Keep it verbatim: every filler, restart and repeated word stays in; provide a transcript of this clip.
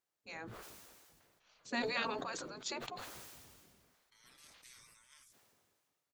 É. Você viu alguma coisa do tipo?